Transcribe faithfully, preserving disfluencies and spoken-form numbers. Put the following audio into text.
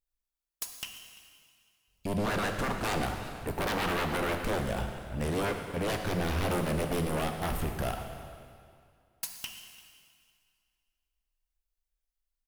iria rĩa Turkana rĩkoragwo rũgongo rwa Kenya nĩrĩo rĩa kana harĩ ũnene thĩinĩ wa Afrika.